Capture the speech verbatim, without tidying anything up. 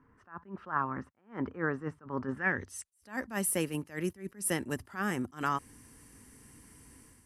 stopping flowers, and irresistible desserts. Start by saving thirty-three percent with Prime on all.